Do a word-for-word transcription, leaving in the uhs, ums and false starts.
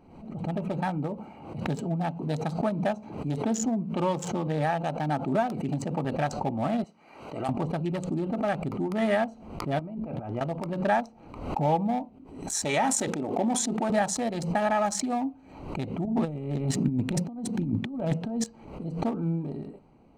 Lo están reflejando. Esto es una de estas cuentas y esto es un trozo de ágata natural. Fíjense por detrás cómo es. Te lo han puesto aquí descubierto para que tú veas realmente rayado por detrás cómo se hace, pero cómo se puede hacer esta grabación que tú ves, que esto no es pintura, esto es, esto